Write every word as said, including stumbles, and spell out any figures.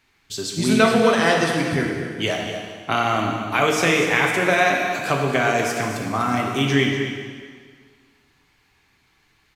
This He's week. the number one ad this week, period. Yeah, yeah. Um, I would say after that, a couple guys come to mind. Adrian